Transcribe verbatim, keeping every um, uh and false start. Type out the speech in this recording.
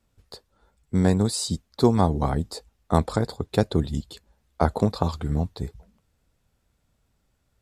Mène aussi Thomas White, un prêtre catholique, à contre-argumenter.